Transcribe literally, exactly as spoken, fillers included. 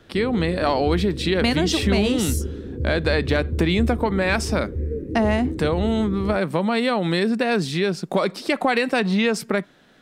Que o me... Hoje é dia Menos vinte e um. De um mês. É, dia trinta começa. É. Então, vai, vamos aí, ó. Um mês e dez dias. O que, que é quarenta dias pra